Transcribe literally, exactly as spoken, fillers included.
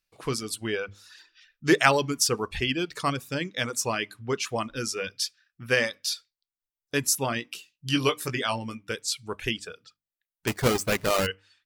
quizzes where the elements are repeated kind of thing, and it's like, which one is it? That it's like you look for the element that's repeated because they go,